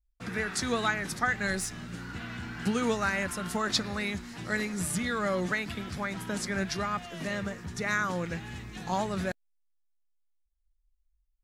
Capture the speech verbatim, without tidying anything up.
Their two alliance partners, Blue Alliance, unfortunately, earning zero ranking points. That's going to drop them down, all of them.